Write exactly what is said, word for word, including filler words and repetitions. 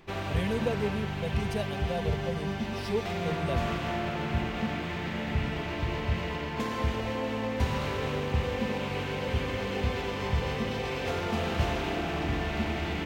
रेणुकादेवी पतीच्या अंगावर पडून शोक करू लागली.